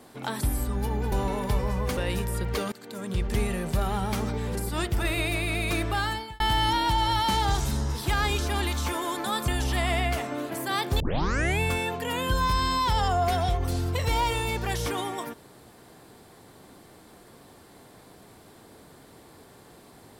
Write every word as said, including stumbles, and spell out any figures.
Боится тот, кто не прерывал судьбы полет. Я еще лечу, но тяжелее с одним крылом. Верю и прошу.